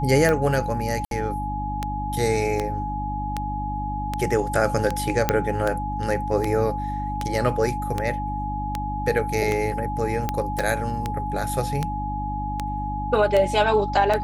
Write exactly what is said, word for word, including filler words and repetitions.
¿Y hay alguna comida que, que, que te gustaba cuando chica, pero que no, no hay podido, que ya no podéis comer, pero que no hay podido encontrar un reemplazo así? Como te decía, me gustaba la